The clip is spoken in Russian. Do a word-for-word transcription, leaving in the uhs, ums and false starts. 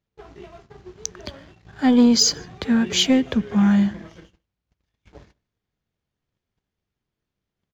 алиса ты вообще тупая